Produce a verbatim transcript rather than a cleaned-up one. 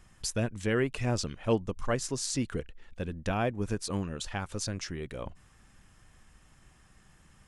That very chasm held the priceless secret that had died with its owners half a century ago.